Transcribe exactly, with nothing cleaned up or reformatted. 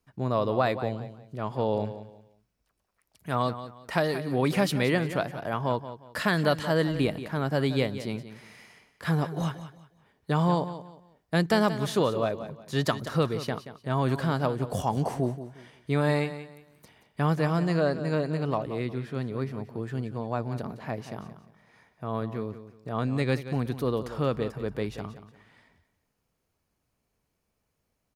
梦到我的外公，然后然后他我一开始没认出来，然后看到他的脸，看到他的眼睛，看到哇，然后但但他不是我的外公，只是长得特别像，然后我就看到他我就狂哭，因为然后然后那个那个那个老爷爷就说你为什么哭？我说你跟我外公长得太像了，然后就然后那个梦就做得我特别特别悲伤。